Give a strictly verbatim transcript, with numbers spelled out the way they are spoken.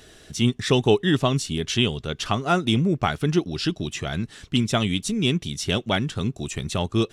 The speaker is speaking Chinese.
金收购日方企业持有的长安铃木百分之五十股权，并将于今年底前完成股权交割，